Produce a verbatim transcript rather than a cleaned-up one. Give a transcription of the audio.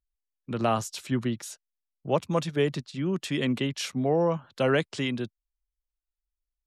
in the last few weeks. What motivated you to engage more directly in the